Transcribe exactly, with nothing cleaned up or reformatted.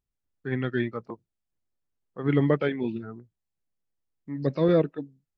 कहीं ना कहीं का तो। अभी लंबा टाइम हो गया अभी। बताओ यार कब